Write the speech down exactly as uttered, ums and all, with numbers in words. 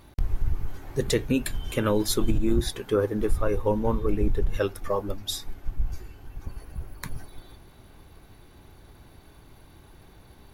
The technique can also be used to identify hormone-related health problems.